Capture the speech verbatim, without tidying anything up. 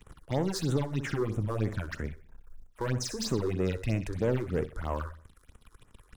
All this is only true of the mother country, for in Sicily they attained to very great power.